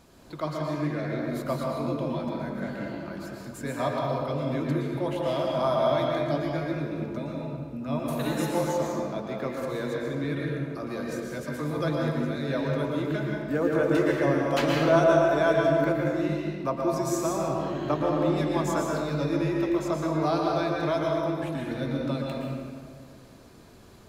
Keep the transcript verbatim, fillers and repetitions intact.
Se o carro se desligar, os carros são todos automáticos, né, cara? Aí você tem que ser rápido, colocar no neutro, encostar, parar e tentar ligar de novo. Então, não tem esforço. A dica foi essa primeira, aliás, essa foi uma das dicas, né? E a outra dica, e a outra dica que ela está lembrada é a dica de, da posição da bombinha com a setinha da direita para saber o lado da entrada do combustível, né, do tanque.